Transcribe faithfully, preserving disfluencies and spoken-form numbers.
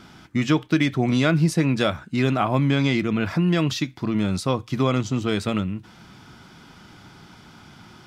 유족들이 동의한 희생자 칠십구 명의 이름을 한 명씩 부르면서 기도하는 순서에서는